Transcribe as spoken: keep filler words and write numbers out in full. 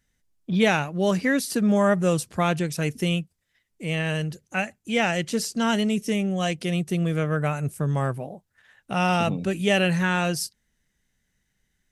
Yeah, well, here's to more of those projects, I think. And I, yeah, it's just not anything like anything we've ever gotten from Marvel. Uh, mm-hmm. But yet it has